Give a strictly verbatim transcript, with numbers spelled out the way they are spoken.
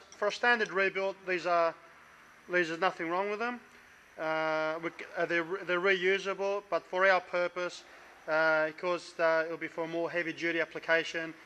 For a standard rebuild, these are these there's nothing wrong with them. Uh, we, uh, they're, they're reusable, but for our purpose, uh, because uh, it'll be for a more heavy duty application,